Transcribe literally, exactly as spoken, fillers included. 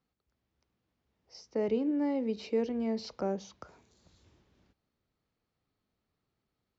старинная вечерняя сказка